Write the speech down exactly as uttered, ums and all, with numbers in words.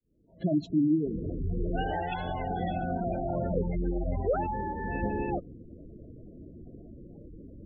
comes from you.